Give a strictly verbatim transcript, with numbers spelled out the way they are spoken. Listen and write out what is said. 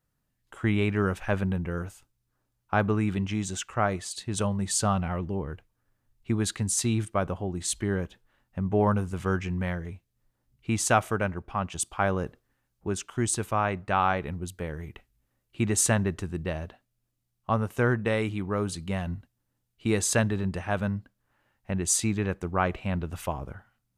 Creator of heaven and earth. I believe in Jesus Christ, his only Son, our Lord. He was conceived by the Holy Spirit and born of the Virgin Mary. He suffered under Pontius Pilate, was crucified, died, and was buried. He descended to the dead. On the third day he rose again. He ascended into heaven and is seated at the right hand of the Father.